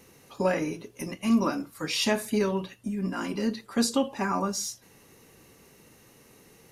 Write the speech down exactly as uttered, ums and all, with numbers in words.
played in England for Sheffield United, Crystal Palace